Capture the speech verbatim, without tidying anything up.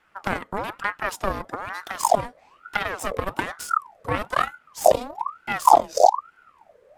d'una proposta de comunicació per als apartats quatre, cinc i sis.